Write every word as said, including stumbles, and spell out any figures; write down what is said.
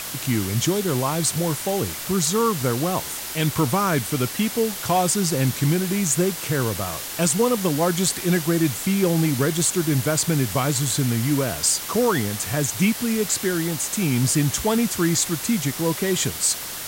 you enjoy their lives more fully, preserve their wealth, and provide for the people, causes, and communities they care about. As one of the largest integrated fee-only registered investment advisors in the U S, Corient has deeply experienced teams in twenty-three strategic locations.